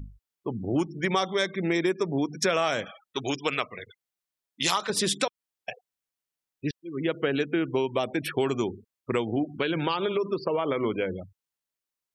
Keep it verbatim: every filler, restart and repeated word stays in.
तो भूत दिमाग में है कि मेरे तो भूत चढ़ा है तो भूत बनना पड़ेगा, यहाँ का सिस्टम है। इसलिए भैया पहले तो बातें छोड़ दो, प्रभु पहले मान लो तो सवाल हल हो जाएगा।